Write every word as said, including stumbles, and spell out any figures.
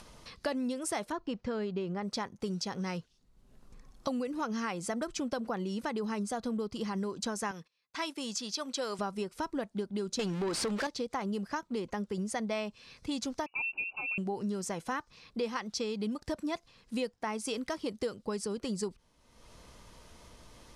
Cần những giải pháp kịp thời để ngăn chặn tình trạng này. Ông Nguyễn Hoàng Hải, Giám đốc Trung tâm Quản lý và Điều hành Giao thông Đô thị Hà Nội cho rằng, thay vì chỉ trông chờ vào việc pháp luật được điều chỉnh bổ sung các chế tài nghiêm khắc để tăng tính răn đe, thì chúng ta đồng bộ nhiều giải pháp để hạn chế đến mức thấp nhất việc tái diễn các hiện tượng quấy rối tình dục